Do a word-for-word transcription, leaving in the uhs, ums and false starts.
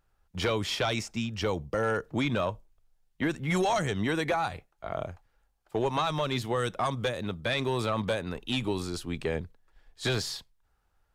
Joe Shiesty, Joe Burt. We know. You're, you are him. You're the guy. Uh, for what my money's worth, I'm betting the Bengals and I'm betting the Eagles this weekend. It's just,